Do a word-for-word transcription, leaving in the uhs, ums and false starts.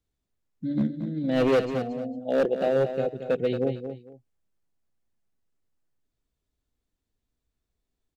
हम्म, मैं भी अच्छा हूँ। और बताओ क्या कुछ कर रही हो?